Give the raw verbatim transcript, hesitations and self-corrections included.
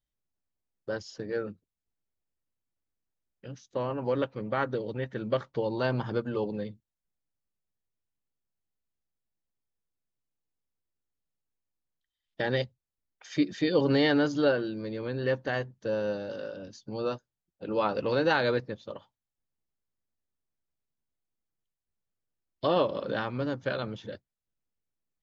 بس كده. يا اسطى انا بقول لك من بعد اغنيه البخت والله ما حابب له اغنيه. يعني في في اغنيه نازله من يومين اللي هي بتاعت آه، اسمه ده الوعد، الاغنيه دي عجبتني بصراحه. اه دي عامه فعلا مش راب.